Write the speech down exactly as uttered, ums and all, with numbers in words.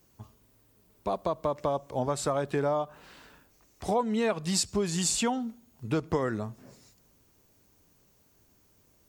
Pap, pap, pap, pap. On va s'arrêter là. Première disposition de Paul.